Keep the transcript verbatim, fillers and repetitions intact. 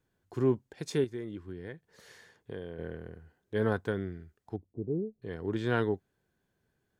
그룹 해체된 이후에 예, 내놓았던 곡들을 예, 오리지널 곡